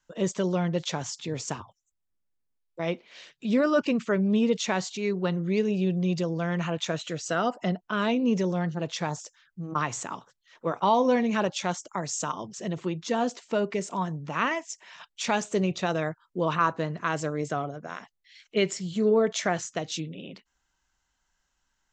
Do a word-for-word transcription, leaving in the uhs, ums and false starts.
is to learn to trust yourself, right? You're looking for me to trust you when really you need to learn how to trust yourself. And I need to learn how to trust myself. We're all learning how to trust ourselves. And if we just focus on that, trust in each other will happen as a result of that. It's your trust that you need.